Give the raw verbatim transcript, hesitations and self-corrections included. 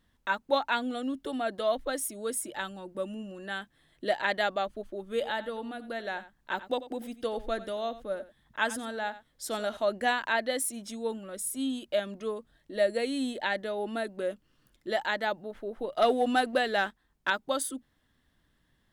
Àkpɔ aŋlɔnutomedɔwɔƒe si wosi aŋɔ gbemumu na. Le aɖabaƒoƒo ʋɛ aɖewo megbe la, akpɔ kpovitɔwo ƒe dɔwɔƒe. Azɔ la, srɔ̃lexɔ gã aɖe si dzi woŋlɔ C E M ɖo le ɣeyiɣi aɖewo megbe. Le aɖabaƒoƒo ewo megbe la, akpɔ su